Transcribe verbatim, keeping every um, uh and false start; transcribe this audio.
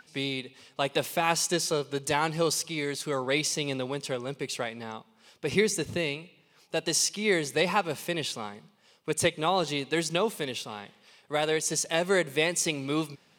Speed, like the fastest of the downhill skiers who are racing in the Winter Olympics right now. But here's the thing, that the skiers, they have a finish line. With technology, there's no finish line. Rather, it's this ever-advancing movement.